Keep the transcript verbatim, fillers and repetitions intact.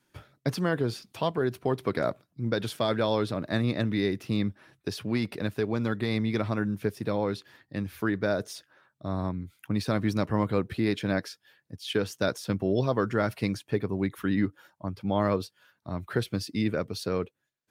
It's America's top-rated sportsbook app. You can bet just five dollars on any N B A team this week, and if they win their game, you get one hundred fifty dollars in free bets. Um, when you sign up using that promo code P H N X, it's just that simple. We'll have our DraftKings pick of the week for you on tomorrow's um, Christmas Eve episode.